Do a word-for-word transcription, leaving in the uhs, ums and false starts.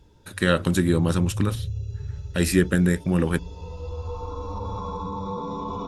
que ha conseguido masa muscular. Ahí sí depende como el objetivo.